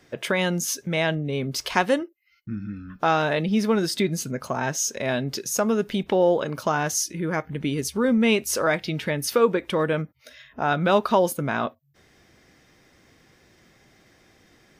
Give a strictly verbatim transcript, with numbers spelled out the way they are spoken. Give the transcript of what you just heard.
a trans man named Kevin. Mm-hmm. Uh, and he's one of the students in the class, and some of the people in class who happen to be his roommates are acting transphobic toward him. Uh, Mel calls them out.